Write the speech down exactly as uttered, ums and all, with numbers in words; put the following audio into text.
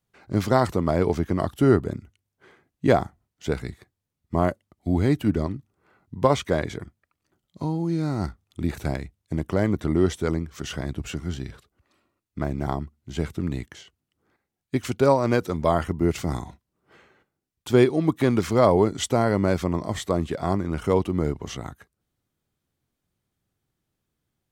en vraagt aan mij of ik een acteur ben. Ja, zeg ik. Maar hoe heet u dan? Bas Keizer. Oh ja, liegt hij en een kleine teleurstelling verschijnt op zijn gezicht. Mijn naam zegt hem niks. Ik vertel Annette een waar gebeurd verhaal. Twee onbekende vrouwen staren mij van een afstandje aan in een grote meubelzaak.